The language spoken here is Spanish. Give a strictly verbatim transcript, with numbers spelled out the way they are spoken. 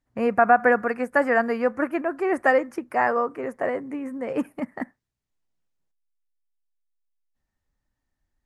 Eh, papá, pero ¿por qué estás llorando? Y yo, porque no quiero estar en Chicago, quiero estar en Disney.